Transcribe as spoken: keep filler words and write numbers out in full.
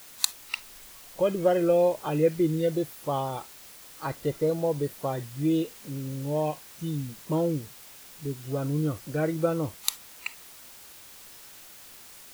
Côte d'Ivoire lo ali beni be fa atete mo be fa due ngo ti pon be guanunyo garibano